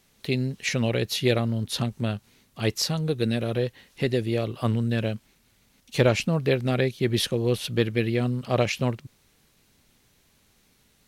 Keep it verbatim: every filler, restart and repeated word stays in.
Տին շնորհեց երանուն ցանկը այդ ցանկը գներարե հետևյալ անունները Քերաշնոր Դերնարեկ եպիսկոպոս Բերբերյան առաջնորդ